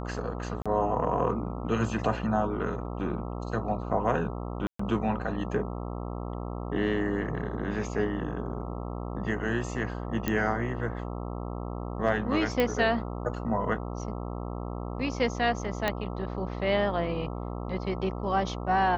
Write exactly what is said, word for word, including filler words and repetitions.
que ce, que ce soit le résultat final de très bon travail, de, de bonne qualité. Et j'essaye d'y réussir et d'y arriver. Ouais, il me Oui, reste c'est ça. quatre mois, ouais. C'est- Oui, c'est ça, c'est ça qu'il te faut faire et ne te décourage pas